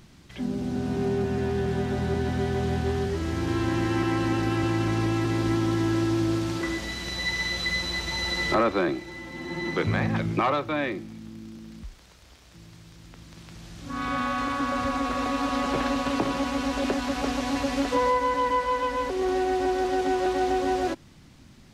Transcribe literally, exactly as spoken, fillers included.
Not a thing. But man. Not a thing.